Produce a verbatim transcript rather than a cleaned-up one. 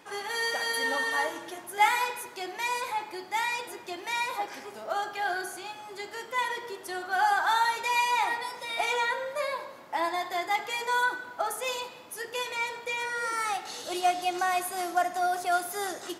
ガチの対決大つけ明白大つけ明白東京新宿歌舞伎町おいで選んであなただけの推しつけ麺店売上枚数割る投票数イ